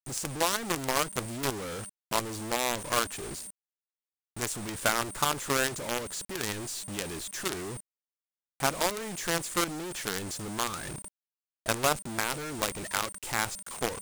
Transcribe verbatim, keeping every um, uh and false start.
The sublime remark of Euler on his law of arches, this will be found contrary to all experience, yet is true, had already transferred nature into the mind, and left matter like an outcast corpse.